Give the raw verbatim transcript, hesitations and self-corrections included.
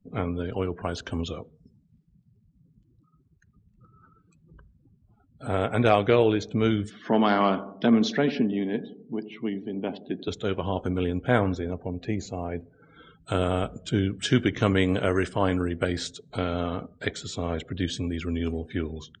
and the oil price comes up. Uh, and our goal is to move from our demonstration unit, which we've invested just over half a million pounds in up on Teesside, uh, to, to becoming a refinery-based uh, exercise producing these renewable fuels.